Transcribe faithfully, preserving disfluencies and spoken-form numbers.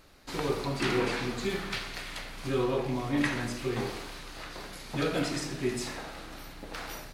Cilvēku konceptuālu funkciju deva laukumā viens un viens plīvi. Jautājums izskatīts